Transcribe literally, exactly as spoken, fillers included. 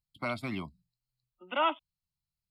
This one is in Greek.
Καλησπέρα, Στέλιο. Δράσου.